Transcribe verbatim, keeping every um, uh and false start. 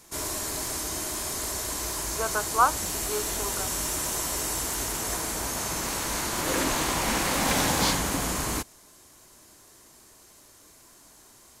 Святослав Зещенко.